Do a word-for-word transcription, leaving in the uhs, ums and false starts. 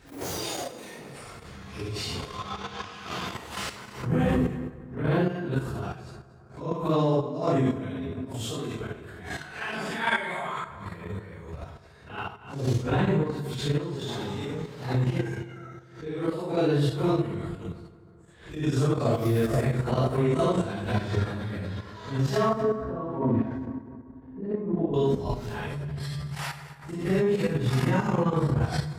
Brandon, Brandon de geluid. Ook wel audio branding of solid branding. Oké, oké, voilà. Nou, volgens mij wordt het verschil tussen hier en dit. Dit wordt ook wel eens klankkleur genoemd. Dit is ook al die het echt gehaald voor je tanden uit te kennen. En hetzelfde geldt voor mij. Neem bijvoorbeeld opdrijven. Dit heb ik dus jarenlang gebruikt.